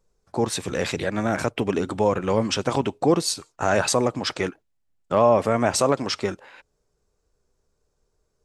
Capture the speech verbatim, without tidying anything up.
كورس في الاخر يعني، انا اخدته بالاجبار، اللي هو مش هتاخد الكورس هيحصل لك مشكله. اه فاهم، هيحصل لك مشكله.